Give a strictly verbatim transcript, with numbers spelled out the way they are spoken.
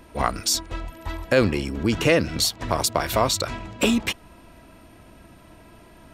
ones. Only weekends pass by faster. A P